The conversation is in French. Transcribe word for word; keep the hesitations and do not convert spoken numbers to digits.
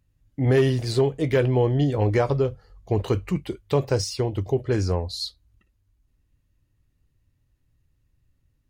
Mais ils ont également mis en garde contre toute tentation de complaisance.